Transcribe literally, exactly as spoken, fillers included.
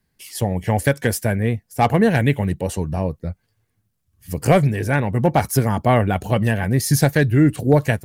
qui, sont, qui ont fait que cette année, c'est la première année qu'on n'est pas sold out. Là. Revenez-en, on ne peut pas partir en peur la première année. Si ça fait deux, trois, quatre